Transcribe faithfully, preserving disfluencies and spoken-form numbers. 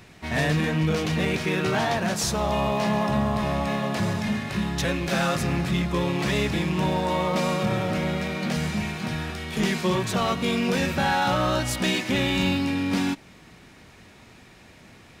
And in the naked light I saw ten thousand people, maybe more. People talking without speaking.